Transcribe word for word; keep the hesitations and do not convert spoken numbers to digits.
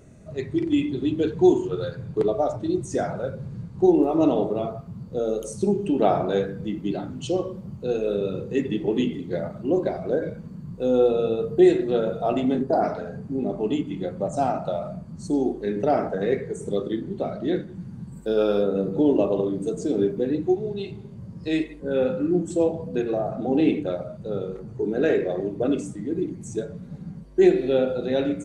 e quindi ripercorrere quella parte iniziale con una manovra eh, strutturale di bilancio eh, e di politica locale eh, per alimentare una politica basata su entrate extratributarie eh, con la valorizzazione dei beni comuni e eh, l'uso della moneta eh, come leva urbanistica edilizia per realizzare